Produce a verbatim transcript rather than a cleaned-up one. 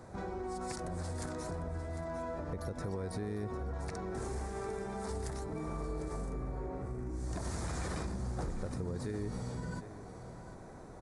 액자 태워야지. 액자 태워야지.